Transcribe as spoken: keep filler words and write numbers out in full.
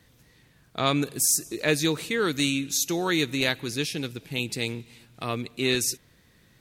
Um, as you'll hear, the story of the acquisition of the painting um, is